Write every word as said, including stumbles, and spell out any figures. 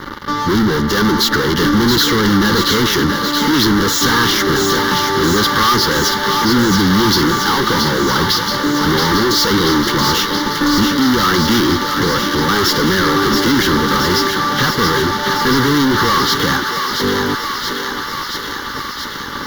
We will demonstrate administering medication using the sash method. In this process, we will be using alcohol wipes, a normal saline flush, the E I D, or elastomeric infusion device, heparin, and a green cross cap.